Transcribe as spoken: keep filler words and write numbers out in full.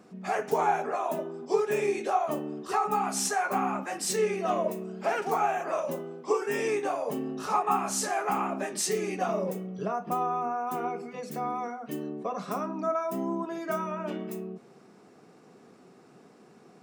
El pueblo unido jamás será vencido. El pueblo unido jamás será vencido. La paz está forjando la unidad.